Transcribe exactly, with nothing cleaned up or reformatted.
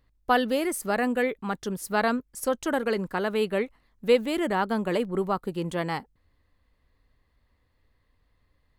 பல்வேறு ஸ்வரங்கள் மற்றும் ஸ்வரம் சொற்றொடர்களின் கலவைகள் வெவ்வேறு ராகங்களை உருவாக்குகின்றன.